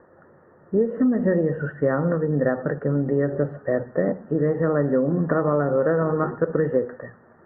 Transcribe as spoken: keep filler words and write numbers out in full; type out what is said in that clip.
I eixa majoria social no vindrà perquè un dia es desperta i veja la llum reveladora del nostre projecte.